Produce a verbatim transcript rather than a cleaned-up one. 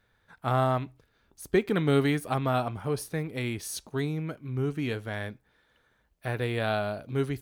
Um, speaking of movies, I'm uh, I'm hosting a Scream movie event at a uh, movie